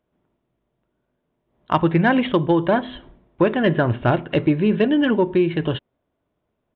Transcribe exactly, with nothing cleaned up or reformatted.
Από την άλλη στον Bottas που έκανε jump start, επειδή δεν ενεργοποίησε το